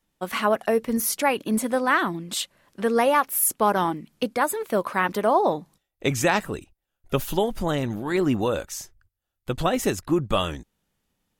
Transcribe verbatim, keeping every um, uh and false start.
Of how it opens straight into the lounge. The layout's spot on. It doesn't feel cramped at all. Exactly. The floor plan really works. The place has good bones.